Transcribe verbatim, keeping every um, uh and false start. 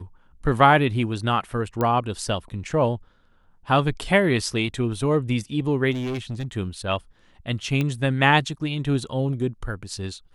provided he was not first robbed of self-control, how vicariously to absorb these evil radiations into himself and change them magically into his own good purposes.